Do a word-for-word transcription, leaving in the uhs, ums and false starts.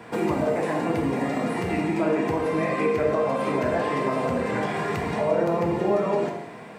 mother के sample लिए हैं, क्लिनिकल रिपोर्ट्स में एक तरफा पॉजिटिव आया था, और वो लोग